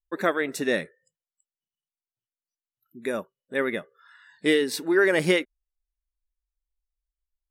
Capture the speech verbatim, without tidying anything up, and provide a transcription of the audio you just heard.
we're covering today. Go. There we go. Is we're going to hit